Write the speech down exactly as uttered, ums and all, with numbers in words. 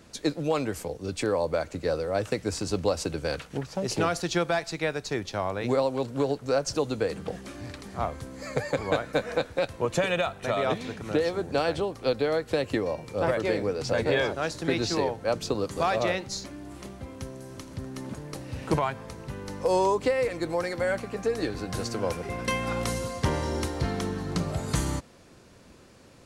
It's wonderful that you're all back together. I think this is a blessed event. Well, thank it's you. nice that you're back together too, Charlie. Well, we'll, we'll that's still debatable. Oh, all right. Well, turn it up, Charlie. Maybe after the commercial. David, Nigel, uh, Derek, thank you all uh, for you. being with us. Thank you. Nice, nice to Good meet to you all. You. Absolutely. Bye, all gents. Right. Goodbye. Okay, and Good Morning America continues in just a moment.